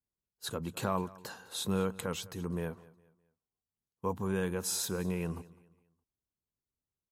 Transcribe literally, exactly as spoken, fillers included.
Det ska bli kallt, snö kanske till och med. Var på väg att svänga in.